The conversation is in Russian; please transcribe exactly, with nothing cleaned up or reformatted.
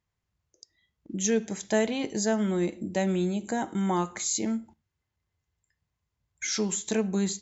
джой повтори за мной доминика максим шустро быстро